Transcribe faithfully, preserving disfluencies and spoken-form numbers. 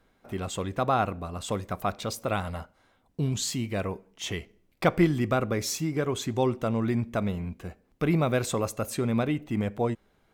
La solita barba, la solita faccia strana, un sigaro c'è. Capelli, barba e sigaro si voltano lentamente, prima verso la stazione marittima e poi